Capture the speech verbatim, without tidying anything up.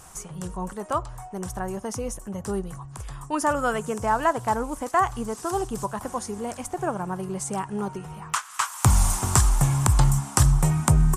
y en concreto de nuestra diócesis de Tuy Vigo. Un saludo de quien te habla, de Carol Buceta, y de todo el equipo que hace posible este programa de Iglesia Noticia.